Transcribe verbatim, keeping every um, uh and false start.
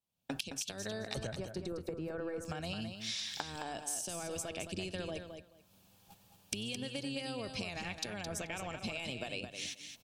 Kickstarter, and okay. like you have to do a video to raise money. Uh, so I was like, I could either like be in the video or pay an actor, and I was like, I don't want to pay anybody.